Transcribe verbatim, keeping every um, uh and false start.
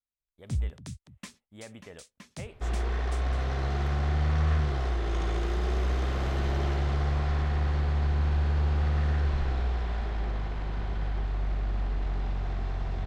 Il habitait là. Il habitait là. Hey!